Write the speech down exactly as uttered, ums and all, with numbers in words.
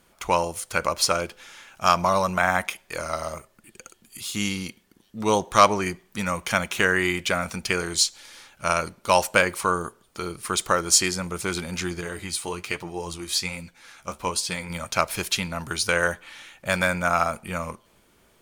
twelve type upside. Uh, Marlon Mack, uh, he will probably, you know, kind of carry Jonathan Taylor's uh, golf bag for the first part of the season. But if there's an injury there, he's fully capable, as we've seen, of posting, you know, top fifteen numbers there. And then, uh, you know,